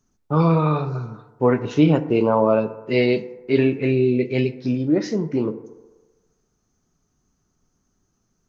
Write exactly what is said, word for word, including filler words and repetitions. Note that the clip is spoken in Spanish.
Ah, porque fíjate, Navarra, eh, el, el, el equilibrio sentimental.